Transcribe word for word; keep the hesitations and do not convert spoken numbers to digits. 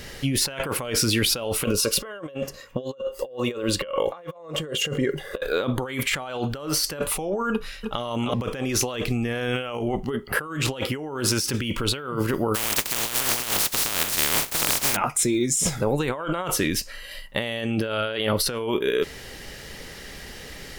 you sacrifice yourself for this experiment, we'll let all the others go. I volunteer as tribute. A brave child does step forward, um, but then he's like, no, no, no, courage like yours is to be preserved. We're going to kill everyone else besides you. Nazis. Well, they are Nazis. And, uh, you know, so... Uh,